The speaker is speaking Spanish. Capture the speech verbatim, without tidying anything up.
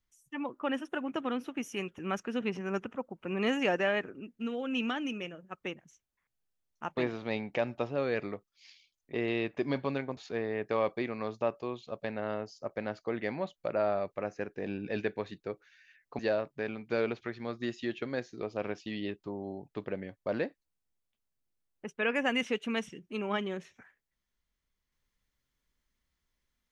Emo- Con esas preguntas fueron suficientes, más que suficientes, no te preocupes, no hay necesidad de haber, no hubo ni más ni menos, apenas, Pues apenas. me encanta saberlo. Eh, te, me pondré en contacto, eh, te voy a pedir unos datos apenas, apenas colguemos para, para hacerte el, el depósito. Como ya de, lo- de los próximos dieciocho meses vas a recibir tu, tu premio, ¿vale? Espero que sean dieciocho meses y no años.